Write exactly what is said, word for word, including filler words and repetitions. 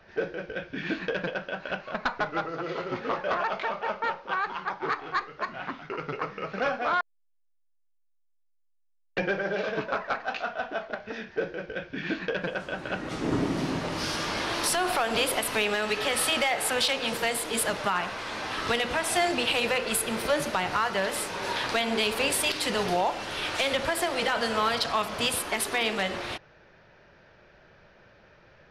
So from this experiment, we can see that social influence is applied. When a person's behavior is influenced by others, when they face it to the wall, and the person without the knowledge of this experiment